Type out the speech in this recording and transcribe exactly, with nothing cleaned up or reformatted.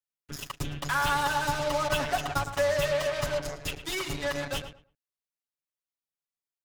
I wanna help myself, be in the